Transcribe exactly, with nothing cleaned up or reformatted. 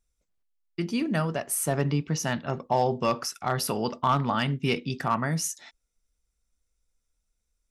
Did you know that seventy percent of all books are sold online via e-commerce?